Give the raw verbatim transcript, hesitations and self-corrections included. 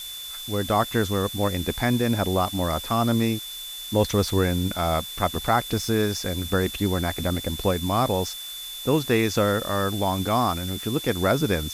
where doctors were more independent, had a lot more autonomy. Most of us were in uh, private practices, and very few were in academic employed models. Those days are, are long gone. And if you look at residents,